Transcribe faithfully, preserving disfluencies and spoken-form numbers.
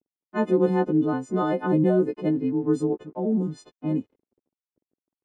After what happened last night, I know that Kennedy will resort to almost anything.